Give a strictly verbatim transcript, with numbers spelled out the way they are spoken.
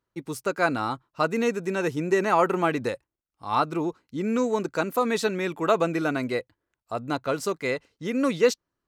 ಈ ಪುಸ್ತಕನ ಹದಿನೈದ್ ದಿನದ ಹಿಂದೆನೇ ಆರ್ಡರ್ ಮಾಡಿದ್ದೆ, ಆದ್ರೂ ಇನ್ನೂ ಒಂದ್ ಕನ್ಫರ್ಮೇಷನ್ ಮೇಲ್ ಕೂಡ ಬಂದಿಲ್ಲ ನಂಗೆ. ಅದ್ನ ಕಳ್ಸೋಕೆ ಇನ್ನೂ ಎಷ್ಟ್